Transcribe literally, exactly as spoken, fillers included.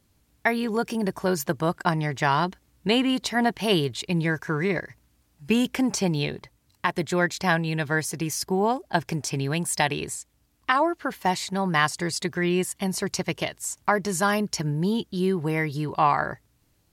Are you looking to close the book on your job? Maybe turn a page in your career? Be continued at the Georgetown University School of Continuing Studies. Our professional master's degrees and certificates are designed to meet you where you are.